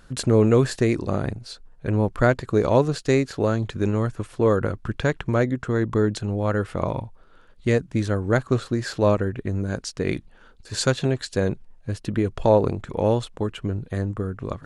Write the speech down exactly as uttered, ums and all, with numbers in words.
know no state lines, and while practically all the states lying to the north of Florida protect migratory birds and waterfowl, yet these are recklessly slaughtered in that state to such an extent as to be appalling to all sportsmen and bird lovers.